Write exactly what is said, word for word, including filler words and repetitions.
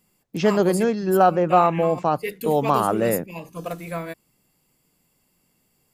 dicendo ah, che noi l'avevamo fatto male. Praticamente.